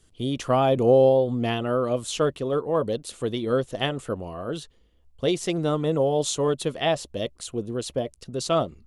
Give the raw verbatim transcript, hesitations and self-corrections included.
He tried all manner of circular orbits for the Earth and for Mars, placing them in all sorts of aspects with respect to the Sun.